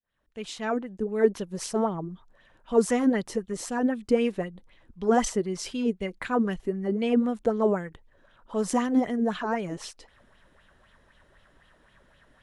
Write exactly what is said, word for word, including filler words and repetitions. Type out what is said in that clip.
They shouted the words of a psalm, Hosanna to the Son of David, blessed is he that cometh in the name of the Lord, Hosanna in the highest.